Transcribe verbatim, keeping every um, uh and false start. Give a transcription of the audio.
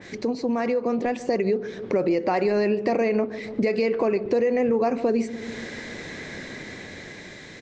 un sumario contra el serbio, propietario del terreno, ya que el colector en el lugar fue dis